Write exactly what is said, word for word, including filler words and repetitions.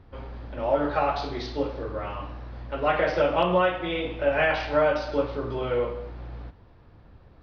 and all your cocks will be split for brown. And like I said, unlike being an ash red split for blue,